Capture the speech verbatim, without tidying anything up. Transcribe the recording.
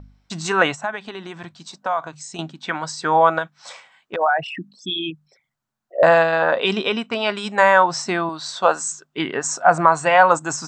de ler, sabe aquele livro que te toca, que sim, que te emociona? Eu acho que, hã, ele ele tem ali, né, os seus suas e as as mazelas da